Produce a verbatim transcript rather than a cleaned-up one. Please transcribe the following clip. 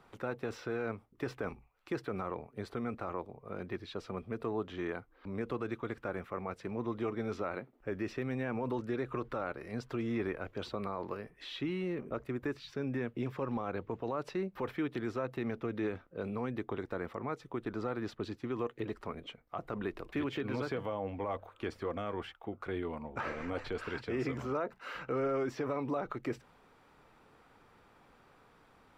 Rezultatele să testăm chestionarul, instrumentarul de recensământ, metodologia, metoda de colectare informației, modul de organizare, de asemenea modul de recrutare, instruire a personalului și activități ce sunt de informare a populației vor fi utilizate metode noi de colectare a informației cu utilizarea dispozitivelor electronice, a tabletelor. Deci utilizate... nu se va umbla cu chestionarul și cu creionul în acest recensământ. Exact, se va umbla cu chestionarul.